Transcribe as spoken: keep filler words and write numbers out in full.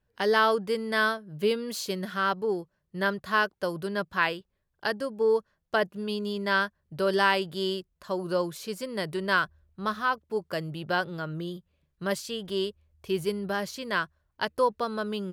ꯑꯂꯥꯎꯗꯤꯟꯅ ꯚꯤꯝꯁꯤꯟꯍꯥꯕꯨ ꯅꯝꯊꯥꯛ ꯇꯧꯗꯨꯅ ꯐꯥꯏ, ꯑꯗꯨꯕꯨ ꯄꯗꯃꯤꯅꯤꯅ ꯗꯣꯂꯥꯏꯒꯤ ꯊꯧꯗꯧ ꯁꯤꯖꯤꯟꯅꯗꯨꯅ ꯃꯍꯥꯛꯄꯨ ꯀꯟꯕꯤꯕ ꯉꯝꯃꯤ, ꯃꯁꯤꯒꯤ ꯊꯤꯖꯤꯟꯕ ꯑꯁꯤꯅ ꯑꯇꯣꯞꯄ ꯃꯃꯤꯡ